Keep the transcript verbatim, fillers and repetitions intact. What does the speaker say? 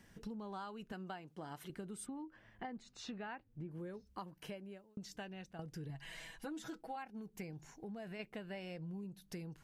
pelo Malawi e também pela África do Sul, antes de chegar, digo eu, ao Quénia, onde está nesta altura. Vamos recuar no tempo. Uma década é muito tempo